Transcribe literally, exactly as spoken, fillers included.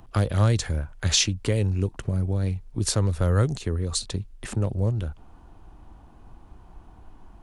I eyed her as she again looked my way, with some of her own curiosity, if not wonder.